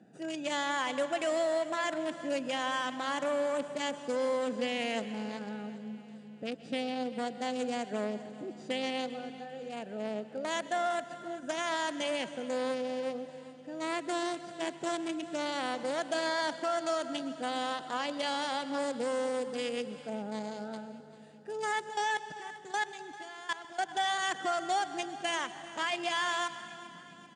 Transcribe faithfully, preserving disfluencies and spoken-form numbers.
Suya lupa maru suya maru sasuzemam. Печево да ярок, печево да ярок, кладочку занесло. Кладочка тоненька, вода холодненька, а я молоденька. Кладочка тоненька, вода холодненька, а я